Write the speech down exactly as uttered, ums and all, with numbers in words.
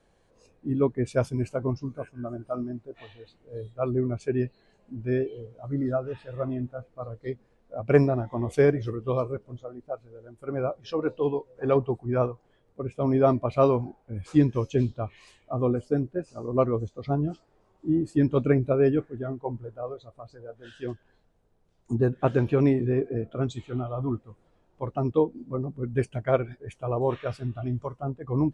Y lo que se hace en esta consulta fundamentalmente pues, es eh, darle una serie de eh, habilidades, herramientas para que aprendan a conocer y sobre todo a responsabilizarse de la enfermedad y sobre todo el autocuidado. Por esta unidad han pasado eh, ciento ochenta adolescentes a lo largo de estos años y ciento treinta de ellos pues, ya han completado esa fase de atención, de atención y de eh, transición al adulto. Por tanto, bueno, pues destacar esta labor que hacen tan importante con un